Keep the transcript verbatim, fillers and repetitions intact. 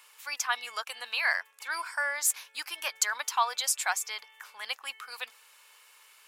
every time you look in the mirror. Through Hers, you can get dermatologist-trusted, clinically proven